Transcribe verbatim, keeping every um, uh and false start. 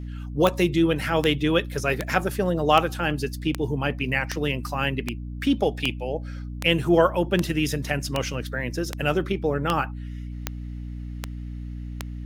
what they do and how they do it, because I have a feeling a lot of times it's people who might be naturally inclined to be people people and who are open to these intense emotional experiences, and other people are not.